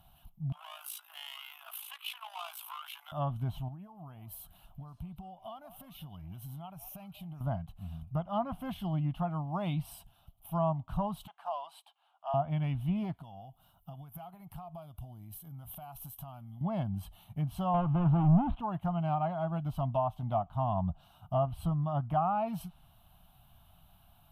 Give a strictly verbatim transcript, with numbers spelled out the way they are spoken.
was a, a fictionalized version of this real race where people unofficially, this is not a sanctioned event, mm-hmm. but unofficially you try to race from coast to coast uh, in a vehicle uh, without getting caught by the police, and the fastest time wins. And so there's a new story coming out, I, I read this on Boston dot com, of some uh, guys